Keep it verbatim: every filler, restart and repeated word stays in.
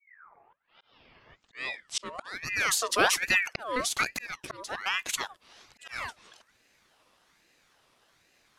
Your situation is taking into account.